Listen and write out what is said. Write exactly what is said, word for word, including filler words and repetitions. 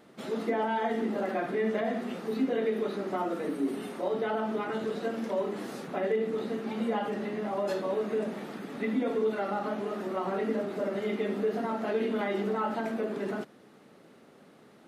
कुछ क्या रहा है, जिस तरह का ट्रेंड है उसी तरह के क्वेश्चन सॉल्व करिए। बहुत ज़्यादा पुराना क्वेश्चन, बहुत पहले भी क्वेश्चन इजी आते थे और बहुत ट्रिकी अप्रोच रहता था, तुरंत हो रहा था, लेकिन अब उस तरह नहीं है। कैलकुलेशन आप तगड़ी बनाइए, जितना अच्छा कैलकुलेशन